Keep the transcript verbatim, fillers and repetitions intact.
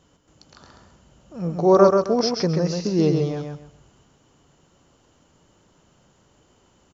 город пушкин население